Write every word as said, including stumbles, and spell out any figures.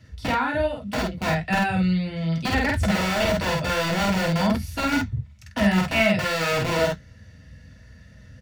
Chiaro, dunque, um, i ragazzi hanno avuto uh, una mossa uh, che uh,